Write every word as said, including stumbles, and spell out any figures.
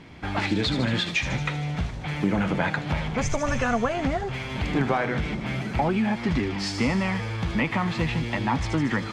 If he doesn't write us a check, we don't have a backup plan. That's the one that got away, man. You're right. All you have to do is stand there, make conversation, and not spill your drink.